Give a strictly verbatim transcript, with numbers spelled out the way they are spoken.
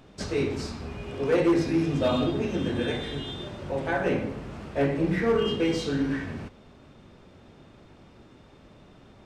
States, for various reasons, are moving in the direction of having an insurance-based solution